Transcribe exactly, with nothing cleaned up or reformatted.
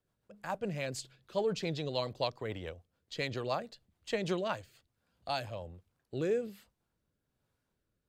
App-enhanced, color-changing alarm clock radio. Change your light, change your life. iHome. Live